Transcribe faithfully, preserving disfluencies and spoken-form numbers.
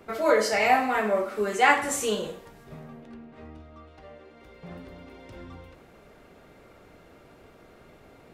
Reporter Cheyenne Weinberg, who is at the scene.